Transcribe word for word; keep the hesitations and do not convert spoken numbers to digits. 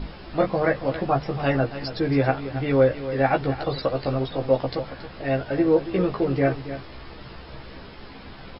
marka hore waad ku baahsantahay inaad stuudiyaha V O A idaacaddu toos socoto nagu soo booqato adigoo iminka u diyaar